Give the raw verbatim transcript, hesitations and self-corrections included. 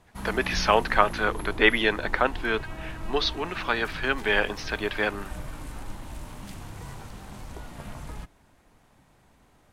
Damit die Soundkarte unter Debian erkannt wird, muss unfreie Firmware installiert werden.